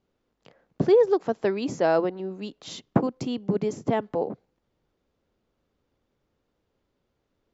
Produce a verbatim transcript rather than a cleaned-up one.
please look for Theresa when you reach Pu Ti Buddhist Temple